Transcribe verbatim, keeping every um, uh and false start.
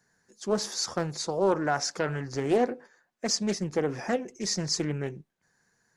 Ttwasfesxen sɣur lɛesker n Lezzayer asmi i tent-rebḥen isenselmen.